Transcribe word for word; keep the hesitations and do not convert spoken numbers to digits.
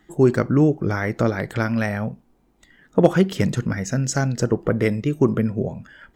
คุยกับลูกหลายต่อหลายครั้งแล้วเขาบอกให้เขียนจดหมายสั้นๆสรุปประเด็นที่คุณเป็นห่วง